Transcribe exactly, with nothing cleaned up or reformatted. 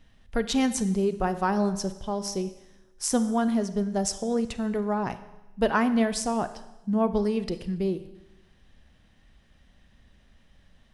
Perchance indeed by violence of palsy, some one has been thus wholly turned awry, but I ne'er saw it, nor believed it can be.